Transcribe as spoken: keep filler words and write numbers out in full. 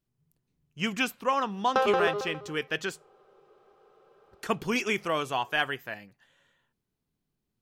You've just thrown a monkey wrench into it that just completely throws off everything.